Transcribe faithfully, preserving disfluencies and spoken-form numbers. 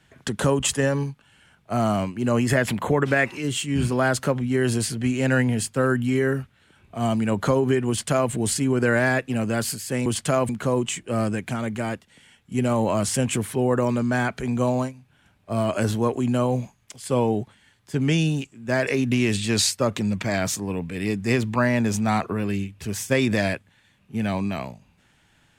to coach them. Um, you know, he's had some quarterback issues the last couple of years. This will be entering his third year. Um, you know, COVID was tough. We'll see where they're at. You know, that's the same. It was tough coach uh, that kind of got, you know, uh, Central Florida on the map and going, uh, as what we know. So, to me, that A D is just stuck in the past a little bit. It, his brand is not really to say that, you know, no.